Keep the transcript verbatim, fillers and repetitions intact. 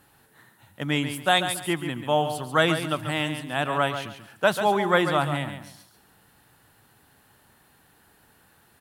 It means thanksgiving involves the raising of hands in adoration. That's why we raise our hands.